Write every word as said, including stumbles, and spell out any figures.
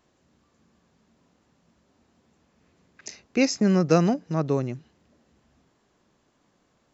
песня на дону на доне